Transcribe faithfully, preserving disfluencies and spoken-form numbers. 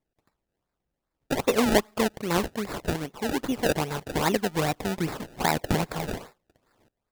Aktuell sorgt dort meistens eine positive oder neutrale Bewertung durch Zeitverkauf.